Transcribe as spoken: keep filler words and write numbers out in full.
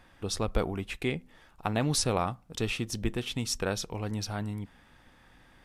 do slepé uličky a nemusela řešit zbytečný stres ohledně shánění.